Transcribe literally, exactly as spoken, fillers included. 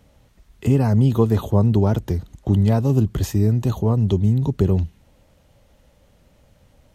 Era amigo de Juan Duarte, cuñado del presidente Juan Domingo Perón.